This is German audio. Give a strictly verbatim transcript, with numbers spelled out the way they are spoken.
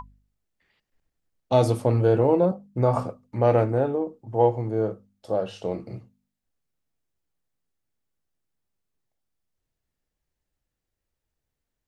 Also von Verona nach Maranello brauchen wir drei Stunden.